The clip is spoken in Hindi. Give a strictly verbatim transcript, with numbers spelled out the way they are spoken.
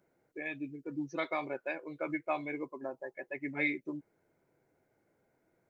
हैं, जो जिनका दूसरा काम रहता है, उनका भी काम मेरे को पकड़ाता है। कहता है कि भाई तुम